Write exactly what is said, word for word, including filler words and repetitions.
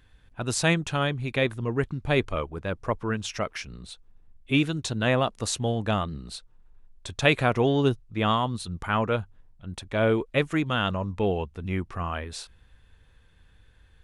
At the same time, he gave them a written paper with their proper instructions, even to nail up the small guns, to take out all the arms and powder, and to go every man on board the new prize.